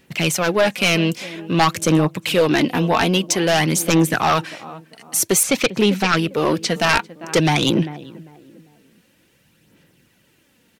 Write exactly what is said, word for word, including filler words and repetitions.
Okay, so I work in marketing or procurement, and what I need to learn is things that are specifically valuable to that domain.